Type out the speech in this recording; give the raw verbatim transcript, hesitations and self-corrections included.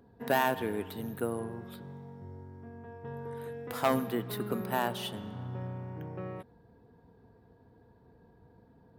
battered in gold, pounded to compassion,